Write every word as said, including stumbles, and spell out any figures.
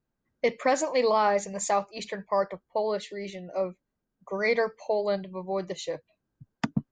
It presently lies in the southeastern part of Polish region of Greater Poland Voivodeship.